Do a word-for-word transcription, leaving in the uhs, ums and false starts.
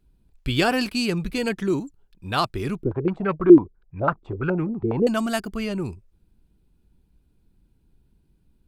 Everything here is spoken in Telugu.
పిఆర్ఎల్కి ఎంపికైనట్లు నా పేరు ప్రకటించినప్పుడు నా చెవులను నేనే నమ్మలేకపోయాను.